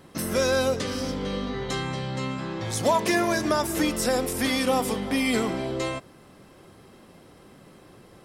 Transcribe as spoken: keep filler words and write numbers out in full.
This is walking with my feet ten feet off a beam.